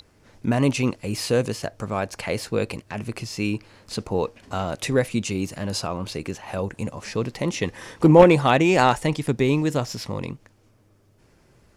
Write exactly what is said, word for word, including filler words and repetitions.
managing a service that provides casework and advocacy support uh, to refugees and asylum seekers held in offshore detention. Good morning, Heidi. Uh, thank you for being with us this morning.